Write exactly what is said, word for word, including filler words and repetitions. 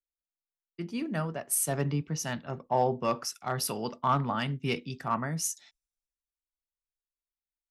Did you know that seventy percent of all books are sold online via e-commerce?